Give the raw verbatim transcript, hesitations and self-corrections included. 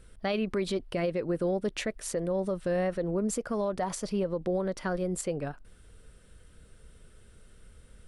Lady Bridget gave it with all the tricks and all the verve and whimsical audacity of a born Italian singer.